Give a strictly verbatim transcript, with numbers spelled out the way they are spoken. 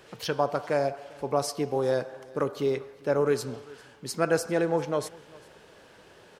a třeba také v oblasti boje proti terorismu. My jsme dnes měli možnost